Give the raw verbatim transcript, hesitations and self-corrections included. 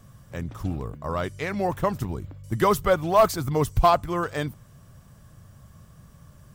and cooler, all right, and more comfortably. The Ghost Bed Deluxe is the most popular and